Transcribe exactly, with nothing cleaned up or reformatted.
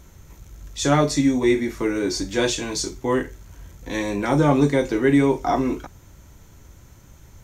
Shout out to you, Wavy, for the suggestion and support. And now that I'm looking at the video, I'm